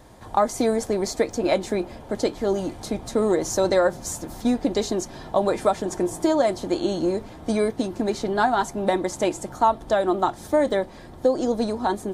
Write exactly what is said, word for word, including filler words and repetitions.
are seriously restricting entry, particularly to tourists. So there are few conditions on which Russians can still enter the E U. The European Commission now asking member states to clamp down on that further, though Ylva Johansson